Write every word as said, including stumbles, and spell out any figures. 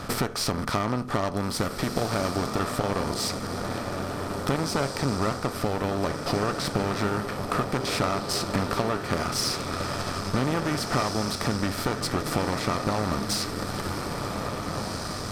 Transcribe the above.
fix some common problems that people have with their photos. Things that can wreck a photo like poor exposure, crooked shots, and color casts. Many of these problems can be fixed with Photoshop Elements.